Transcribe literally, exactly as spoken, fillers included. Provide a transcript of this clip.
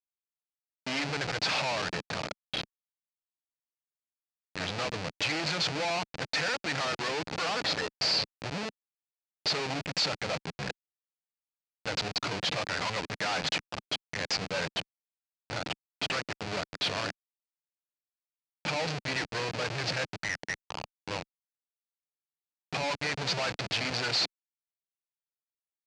even if it's hard at times. Here's another one. Jesus walked a terribly hard road for our sakes. Mm-hmm. So we can suck it up a bit. That's what's Coach talking. I hung up with the guys. Handsome better. Strike it from the record, sorry. Paul's immediate road led his head to be alone. Paul gave his life to Jesus